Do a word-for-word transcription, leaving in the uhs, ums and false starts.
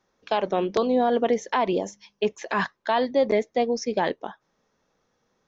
Ricardo Antonio Álvarez Arias, ex alcalde de Tegucigalpa.